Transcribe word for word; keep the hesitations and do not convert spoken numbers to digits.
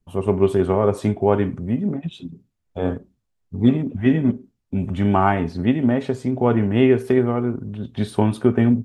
Só sobrou seis horas, cinco horas e vira e mexe. É, vira, vira demais. Vira e mexe é cinco horas e meia, seis horas de, de sonos que eu tenho